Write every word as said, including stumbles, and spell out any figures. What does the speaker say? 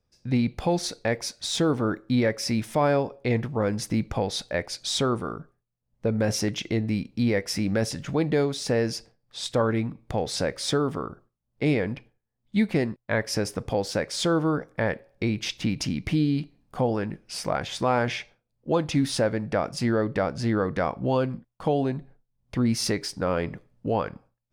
the PulseX server E X E file and runs the PulseX server. The message in the E X E message window says starting PulseX server, and you can access the PulseX server at H T T P colon slash slash one twenty-seven dot zero dot zero dot one colon three six nine one.